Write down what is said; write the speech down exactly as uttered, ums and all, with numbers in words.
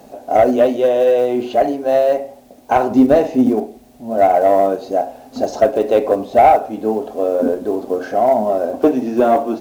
Aïe aïe aïe, chalimais, hardimais, fillot. Voilà, alors ça, ça se répétait comme ça, puis d'autres euh, d'autres chants. Euh... Ils disaient un peu